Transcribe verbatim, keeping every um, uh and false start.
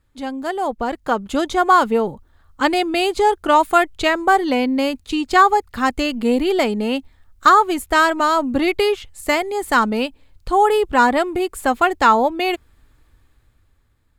જંગલો પર કબજો જમાવ્યો અને મેજર ક્રૉફર્ડ ચેમ્બરલેનને ચિચાવત ખાતે ઘેરી લઈને આ વિસ્તારમાં બ્રિટિશ સૈન્ય સામે થોડી પ્રારંભિક સફળતાઓ મેળવી.